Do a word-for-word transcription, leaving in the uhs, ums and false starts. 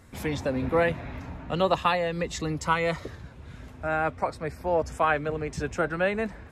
Finished them in grey. Another higher Michelin tyre, uh, approximately four to five millimetres of tread remaining.